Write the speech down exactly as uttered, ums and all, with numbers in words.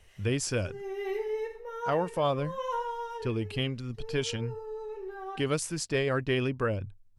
They said, Our Father, till they came to the petition, Give us this day our daily bread.